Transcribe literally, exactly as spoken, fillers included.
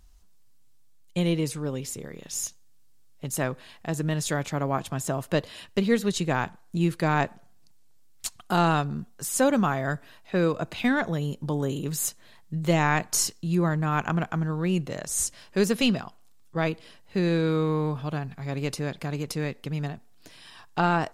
And it is really serious. And so as a minister, I try to watch myself. But but here's what you got. You've got um, Sotomayor, who apparently believes that you are not, I'm going to I'm going to read this, who's a female, right? Who, hold on, I got to get to it, got to get to it. Give me a minute. Uh,